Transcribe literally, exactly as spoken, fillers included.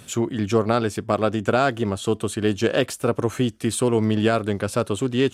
Su Il Giornale si parla di Draghi, ma sotto si legge extra profitti, solo un miliardo incassato su dieci.